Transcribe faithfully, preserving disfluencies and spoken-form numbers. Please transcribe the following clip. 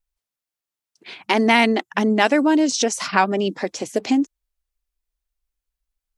And then another one is just how many participants